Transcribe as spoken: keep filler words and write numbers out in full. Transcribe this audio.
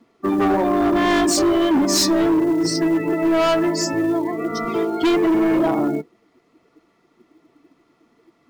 Born as innocence and glorious light, giving love